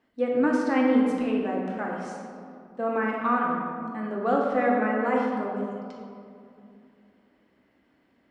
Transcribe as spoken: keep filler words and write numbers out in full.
Yet must I needs pay thy price, though my honour and the welfare of my life go with it.